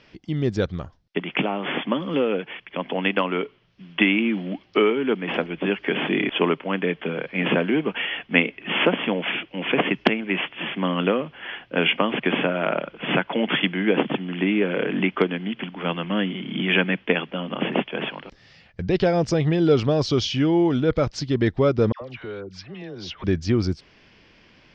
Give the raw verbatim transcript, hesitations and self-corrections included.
immédiatement. Il y a des classements, là, quand on est dans le D ou E, là, mais ça veut dire que c'est sur le point d'être euh, insalubre. Mais ça, si on, f- on fait cet investissement-là, euh, je pense que ça, ça contribue à stimuler euh, l'économie, puis le gouvernement, il n'est jamais perdant dans ces situations-là. Dès quarante-cinq mille logements sociaux, le Parti québécois demande que dix mille soient dédiés aux études.